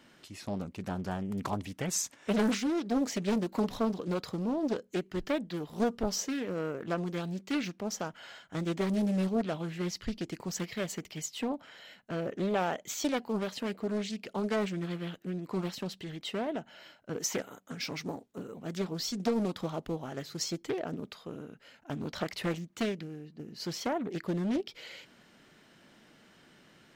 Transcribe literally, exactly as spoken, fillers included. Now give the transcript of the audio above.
qui sont dans, dans, dans une grande vitesse. Et l'enjeu, donc, c'est bien de comprendre notre monde et peut-être de repenser euh, la modernité. Je pense à un des derniers numéros de la revue Esprit qui était consacré à cette question. Euh, la, si la conversion écologique engage une, réver, une conversion spirituelle, euh, c'est un, un changement, euh, on va dire aussi dans notre rapport à la société, à notre, euh, à notre actualité de, de sociale, économique.